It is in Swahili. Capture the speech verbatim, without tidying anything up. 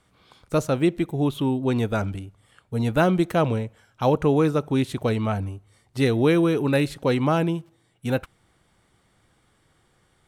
Sasa vipi kuhusu wenye dhambi? Wenye dhambi kamwe hawatoweza kuishi kwa imani. Je, wewe unaishi kwa imani? Inatu...